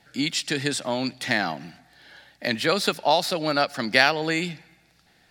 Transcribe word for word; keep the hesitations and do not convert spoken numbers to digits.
each to his own town. And Joseph also went up from Galilee